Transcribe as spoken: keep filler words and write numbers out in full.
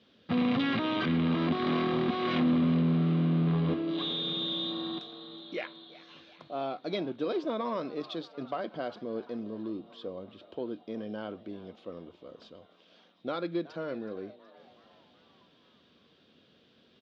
Yeah. Uh, again, the delay's not on. It's just in bypass mode in the loop. So I just pulled it in and out of being in front of the fuzz. So not a good time, really.